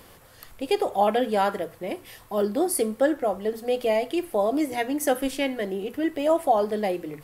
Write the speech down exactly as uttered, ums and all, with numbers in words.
ठीक है। तो ऑर्डर याद रखना है। ऑल्दो सिंपल प्रॉब्लम्स में क्या है कि firm is having sufficient money, it will pay of all the liability,